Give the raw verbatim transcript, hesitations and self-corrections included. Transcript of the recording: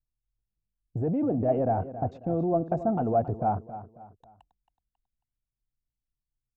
Zabibin da'ira a cikin ruwan ƙasan Alwatika.